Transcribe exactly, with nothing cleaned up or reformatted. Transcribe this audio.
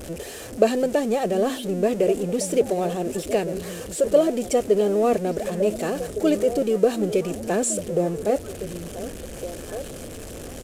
Bahan mentahnya adalah limbah dari industri pengolahan ikan. Setelah dicat dengan warna beraneka, kulit itu diubah menjadi tas, dompet,